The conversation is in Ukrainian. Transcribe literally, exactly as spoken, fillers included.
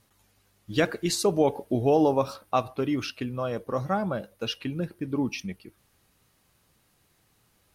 Як і совок у головах авторів шкільної програми та шкільних підручників.